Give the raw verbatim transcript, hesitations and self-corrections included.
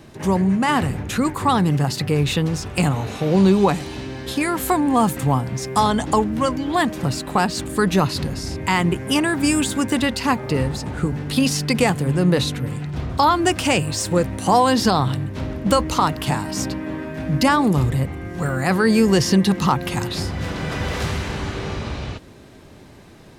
Dramatic true crime investigations in a whole new way. Hear from loved ones on a relentless quest for justice and interviews with the detectives who piece together the mystery. On the Case with Paul Azan, the podcast. Download it wherever you listen to podcasts.